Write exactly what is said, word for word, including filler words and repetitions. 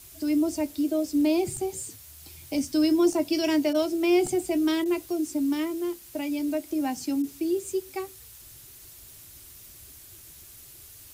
Estuvimos aquí dos meses. Estuvimos aquí durante dos meses, semana con semana, trayendo activación física.